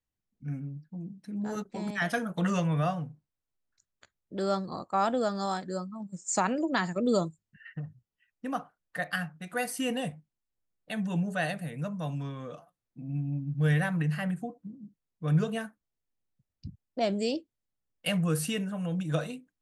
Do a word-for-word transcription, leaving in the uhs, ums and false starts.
Ừ, không, thế mua có nhà Ok. chắc là có đường rồi phải không? Đường có đường rồi, đường không phải xoắn, lúc nào chả có đường. Nhưng mà cái à cái que xiên ấy, em vừa mua về em phải ngâm vào mười mười lăm đến hai mươi phút vào nước nhá. Để làm gì? Em vừa xiên xong nó bị gãy.